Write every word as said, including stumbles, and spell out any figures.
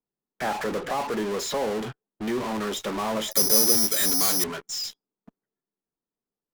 After the property was sold, new owners demolished the buildings and monuments.